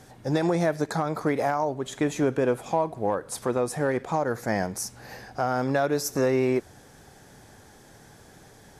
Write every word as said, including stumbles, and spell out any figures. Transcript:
And then we have the concrete owl, which gives you a bit of Hogwarts for those Harry Potter fans. Um, notice the